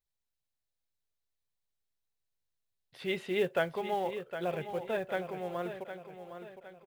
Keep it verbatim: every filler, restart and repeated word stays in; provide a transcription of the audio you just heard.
Sí, sí, están como, las respuestas están como mal,